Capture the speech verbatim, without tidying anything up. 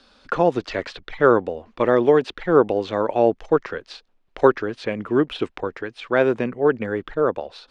We call the text a parable, but our Lord's parables are all portraits, portraits and groups of portraits rather than ordinary parables.